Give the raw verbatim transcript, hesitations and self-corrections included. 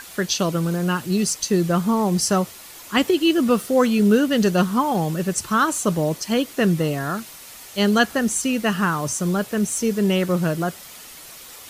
for children when they're not used to the home. So I think even before you move into the home, if it's possible, take them there and let them see the house and let them see the neighborhood. Let